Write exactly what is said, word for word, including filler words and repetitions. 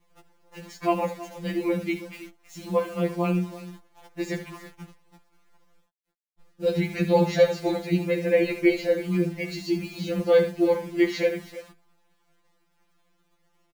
X comma twenty C one five one. The treatment options for treatment related patient use H G V type four infection.